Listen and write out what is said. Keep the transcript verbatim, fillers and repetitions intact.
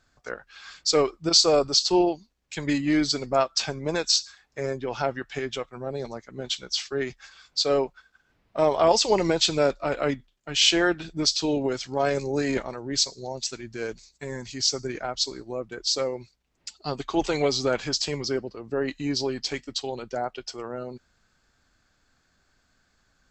there. So this uh, this tool can be used in about ten minutes, and you'll have your page up and running. And like I mentioned, it's free. So uh, I also want to mention that I, I I shared this tool with Ryan Lee on a recent launch that he did, and he said that he absolutely loved it. So uh, the cool thing was that his team was able to very easily take the tool and adapt it to their own